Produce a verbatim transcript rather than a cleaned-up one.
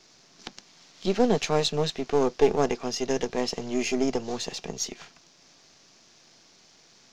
Given a choice, most people will pick what they consider the best and usually the most expensive.